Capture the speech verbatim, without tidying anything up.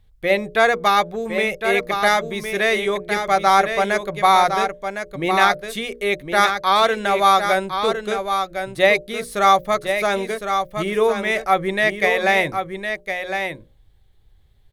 Painter बाबूमे एकटा बिसरय योग्य पदार्पणक बाद मीनाक्षी एकटा आओर नवागंतुक जैकी श्रॉफक संग हीरोमे अभिनय कयलनि।